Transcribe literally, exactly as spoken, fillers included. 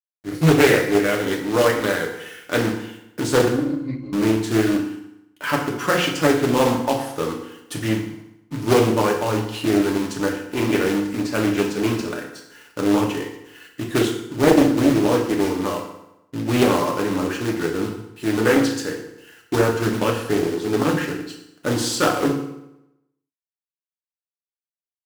We're having it right now. And, and so people need to have the pressure taken on off them to be run by I Q and internet, you know, intelligence and intellect and logic. Because whether we like it or not, we are an emotionally driven human entity. We are driven by feelings and emotions. And so,